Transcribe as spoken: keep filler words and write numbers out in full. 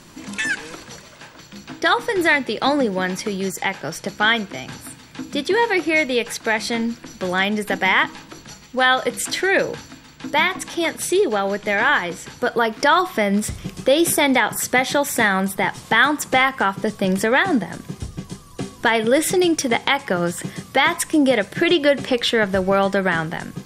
Dolphins aren't the only ones who use echoes to find things. Did you ever hear the expression, blind as a bat? Well, it's true. Bats can't see well with their eyes, but like dolphins, they send out special sounds that bounce back off the things around them. By listening to the echoes, bats can get a pretty good picture of the world around them.